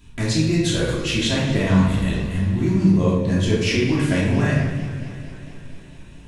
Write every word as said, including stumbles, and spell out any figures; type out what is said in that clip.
As he did so, she sank down in it and really looked as if she would faint away.